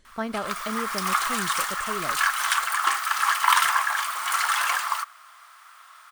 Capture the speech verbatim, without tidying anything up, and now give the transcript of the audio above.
Find out if any of them were changed at the payload.